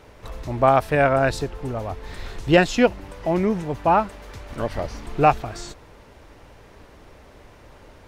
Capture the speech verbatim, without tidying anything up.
On va faire cette couleur-là. Bien sûr, on n'ouvre pas la face. La face.